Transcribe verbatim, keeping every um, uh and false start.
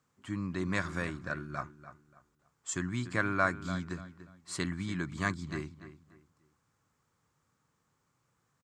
une des merveilles d'Allah. Celui qu'Allah guide, c'est lui le bien guidé.